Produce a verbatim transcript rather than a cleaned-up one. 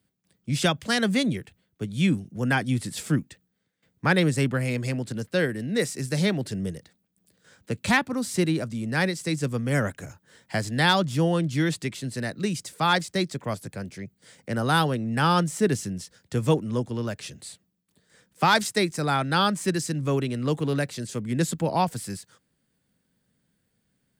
You shall plant a vineyard, but you will not use its fruit. My name is Abraham Hamilton the third, and this is the Hamilton Minute. The capital city of the United States of America has now joined jurisdictions in at least five states across the country in allowing non-citizens to vote in local elections. Five states allow non-citizen voting in local elections for municipal offices